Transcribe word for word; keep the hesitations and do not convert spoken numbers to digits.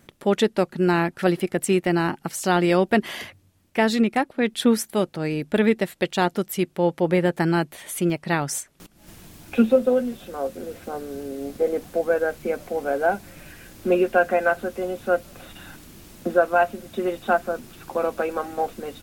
početok na kvalifikациите на Австралија Open. Кажи ни какво е чувството и првите впечатоци по победата над Синја Краус? Чувството одлично, мислам, дали победа си е победа. Меѓутоа кај нас во тенисот за дваесет и четири часа скоро па имам нов меч